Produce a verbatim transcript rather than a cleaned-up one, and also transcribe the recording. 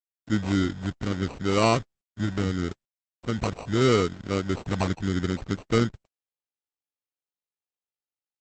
de, de, de transversidade, de, de, de compartilhar desse trabalho que a liderança faz tanto.